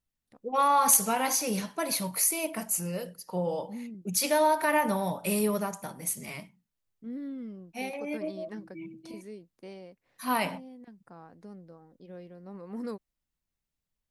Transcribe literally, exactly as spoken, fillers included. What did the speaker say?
わあ、素晴らしい。やっぱり食生活、こうん。う、内側からの栄養だったんですね。うん、っへていうことになんか気え。づいて、はい。で、なんかどんどんいろいろ飲むもの